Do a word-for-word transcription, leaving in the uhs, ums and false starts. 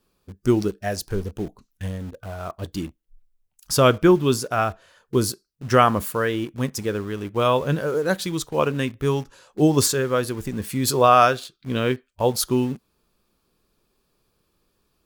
build it as per the book, and uh, I did. So build was uh, was drama free, went together really well, and it actually was quite a neat build. All the servos are within the fuselage, you know, old school.